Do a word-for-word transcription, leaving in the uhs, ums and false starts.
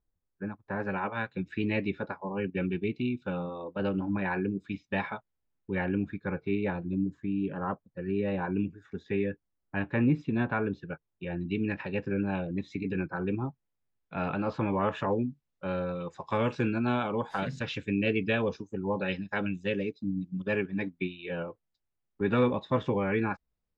اللي انا كنت عايز العبها، كان في نادي فتح قريب جنب بيتي، فبداوا ان هم يعلموا فيه سباحه، ويعلموا فيه كاراتيه، يعلموا فيه العاب قتاليه، يعلموا فيه فروسيه. انا كان نفسي ان انا اتعلم سباحه، يعني دي من الحاجات اللي انا نفسي جدا اتعلمها. آه، انا اصلا ما بعرفش اعوم. آه، فقررت ان انا اروح استكشف النادي ده واشوف الوضع هناك عامل ازاي. لقيت ان المدرب هناك بي آه، بيدرب اطفال صغيرين